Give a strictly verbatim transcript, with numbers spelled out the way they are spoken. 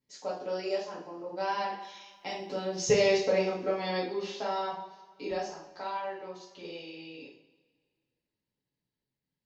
cuatro días a algún lugar. Entonces, por ejemplo, a mí me gusta ir a San Carlos, que